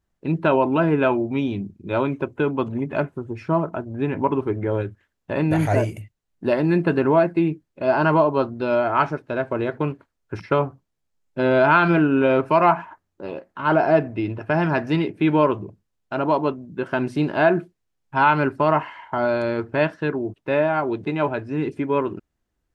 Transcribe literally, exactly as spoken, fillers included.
انت والله لو مين لو انت بتقبض مية ألف في الشهر هتتزنق برضه في الجواز. لأن ده انت حقيقي. لأن انت دلوقتي آه، أنا بقبض عشر تلاف وليكن في الشهر. آه، هعمل آه، فرح آه، على قدي، انت فاهم، هتزنق فيه برضه. انا بقبض خمسين الف، هعمل فرح آه، فاخر وبتاع والدنيا، وهتزنق فيه برضه.